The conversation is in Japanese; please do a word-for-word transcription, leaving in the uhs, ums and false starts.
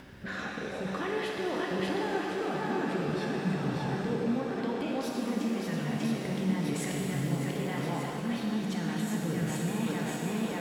他の人はそれはプロは彼女にしないと思って好きな人物のきっかけなんですけれども、それがまあひーちゃんはすごいですね。